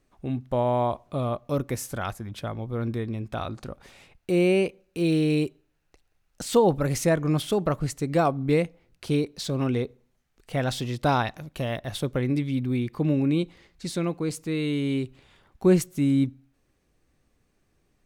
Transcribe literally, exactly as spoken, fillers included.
un po' uh, orchestrate, diciamo, per non dire nient'altro, e, e sopra, che si ergono sopra queste gabbie che sono le che è la società, che è sopra gli individui comuni, ci sono questi questi